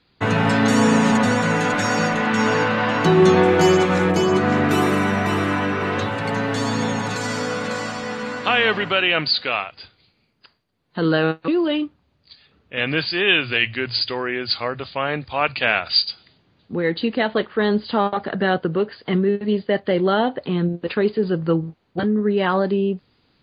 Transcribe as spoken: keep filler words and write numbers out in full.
Hi, everybody. I'm Scott. Hello, Julie. And this is A Good Story is Hard to Find podcast, where two Catholic friends talk about the books and movies that they love and the traces of the one reality